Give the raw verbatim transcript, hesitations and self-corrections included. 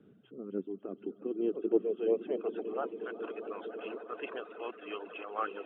w rezultatu. Zgodnie z obowiązującymi procedurami dyrektor Biedronski natychmiast podjął działania